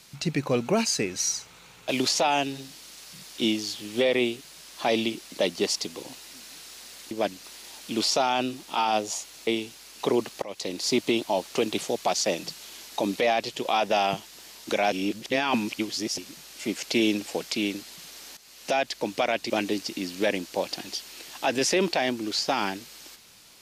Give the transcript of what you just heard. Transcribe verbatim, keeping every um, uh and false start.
typical grasses. Lucerne is very highly digestible. Even lucerne has a crude protein sipping of twenty-four percent compared to other grasses. Yam uses fifteen, fourteen. That comparative advantage is very important. At the same time, lucerne